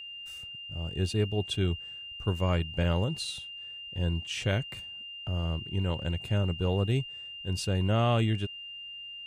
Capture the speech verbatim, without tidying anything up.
uh, is able to provide balance and check, um, you know, and accountability, and say, no, you're just